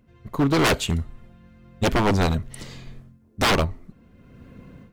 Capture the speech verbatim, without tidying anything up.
Kurde, lecim. Niepowodzenie. Dobra.